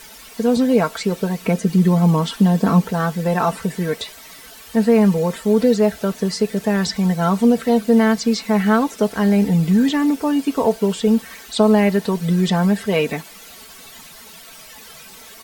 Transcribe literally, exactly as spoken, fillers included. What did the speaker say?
Het was een reactie op de raketten die door Hamas vanuit de enclave werden afgevuurd. Een V N-woordvoerder zegt dat de secretaris-generaal van de Verenigde Naties herhaalt dat alleen een duurzame politieke oplossing zal leiden tot duurzame vrede.